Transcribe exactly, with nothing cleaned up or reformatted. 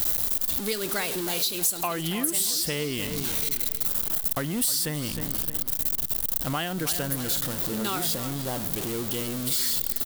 really great and they achieve something. Are you saying? Are you saying? Am I understanding this correctly? Are no. you saying that video games